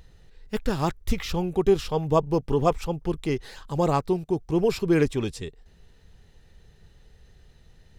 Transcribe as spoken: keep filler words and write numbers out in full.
একটা আর্থিক সঙ্কটের সম্ভাব্য প্রভাব সম্পর্কে আমার আতঙ্ক ক্রমশ বেড়ে চলেছে।